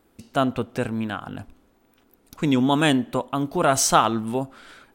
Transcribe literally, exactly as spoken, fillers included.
tanto terminale. Quindi un momento ancora a salvo